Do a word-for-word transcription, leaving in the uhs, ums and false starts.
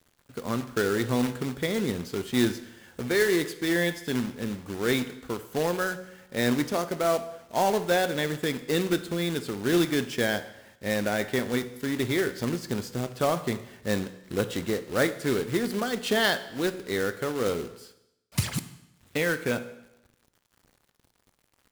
on Prairie Home Companion. So she is a very experienced and, and great performer, and we talk about all of that and everything in between. It's a really good chat, and I can't wait for you to hear it. So I'm just going to stop talking and let you get right to it. Here's my chat with Erica Rhodes. Erica,